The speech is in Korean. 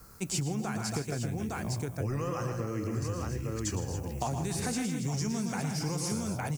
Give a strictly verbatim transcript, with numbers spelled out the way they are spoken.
기본도 안 지켰다는 기본도 안 지켰다. 얼마나 많을까요? 이러면서 많을까요? 그렇죠. 아 근데 사실 요즘은 많이 줄었으면 많이